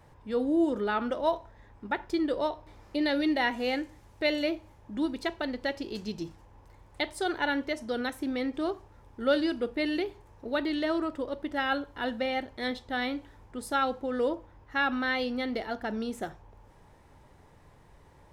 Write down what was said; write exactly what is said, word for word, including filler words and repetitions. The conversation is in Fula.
yo wuur lamɗo o battinde o ina winda hen pelle duuɓi capanɗe tati e ɗiɗi. Edson Arantes do Nascimento lolirdo pelle waɗi lewru to hôpital Albert Einstein to Sao Paulo ha maayi ñande alkamisa.